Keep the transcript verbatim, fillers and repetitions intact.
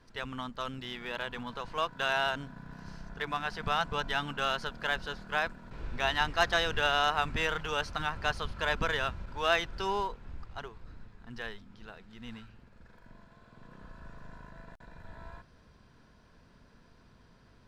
setia menonton di W R A D Motovlog, dan terima kasih banget buat yang udah subscribe subscribe. Gak nyangka coy, udah hampir dua setengah k subscriber ya. Gua itu, aduh, anjay, gila gini nih.